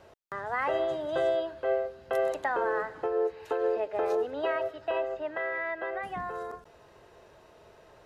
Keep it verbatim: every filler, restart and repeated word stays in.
かわいい人はすぐに見飽きてしまうものよ。